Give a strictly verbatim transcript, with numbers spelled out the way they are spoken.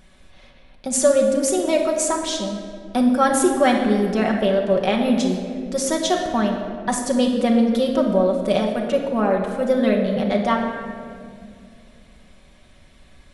and so reducing their consumption and consequently their available energy to such a point as to make them incapable of the effort required for the learning and adaptation.